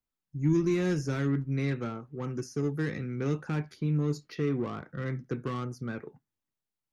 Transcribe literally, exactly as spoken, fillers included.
Yulia Zarudneva won the silver and Milcah Chemos Chewa earned the bronze medal.